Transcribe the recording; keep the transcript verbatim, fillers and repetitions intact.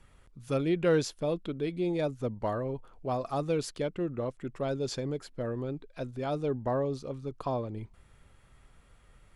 The leaders fell to digging at the burrow, while others scattered off to try the same experiment at the other burrows of the colony.